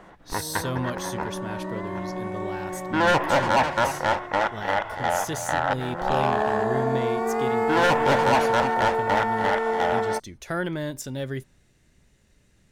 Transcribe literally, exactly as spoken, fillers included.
so much Super Smash Brothers in the last month, two months. Like, consistently playing with my roommates, getting people to come over and just do tournaments and everything.